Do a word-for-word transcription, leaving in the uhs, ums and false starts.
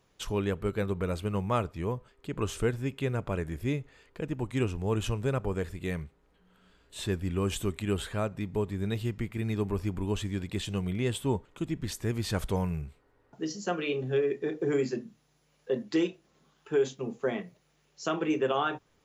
Σχόλια που έκανε τον περασμένο Μάρτιο και προσφέρθηκε να παραιτηθεί, κάτι που ο κύριος Μόρισον δεν αποδέχτηκε. Σε δηλώσεις του, ο κύριος Χαντ είπε ότι δεν έχει επικρίνει τον Πρωθυπουργό σε ιδιωτικές συνομιλίες του και ότι πιστεύει σε αυτόν. This is somebody who, who is a, a deep personal friend, somebody that I